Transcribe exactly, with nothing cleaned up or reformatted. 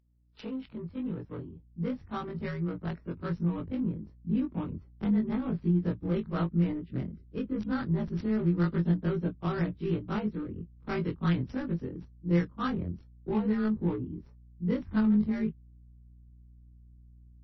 Change continuously. This commentary reflects the personal opinions, viewpoints, and analyses of Blake Wealth Management. It does not necessarily represent those of R F G Advisory, Private Client Services, their clients, or their employees. This commentary